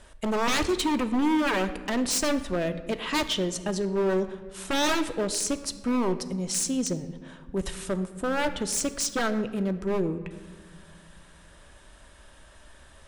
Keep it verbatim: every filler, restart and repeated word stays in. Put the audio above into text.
In the latitude of New York and southward, it hatches as a rule five or six broods in a season, with from four to six young in a brood.